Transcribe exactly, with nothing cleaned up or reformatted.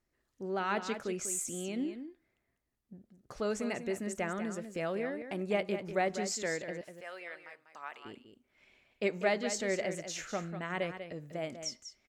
logically seen closing that business down as a failure, and yet it registered as a failure in my body. It registered as a traumatic event.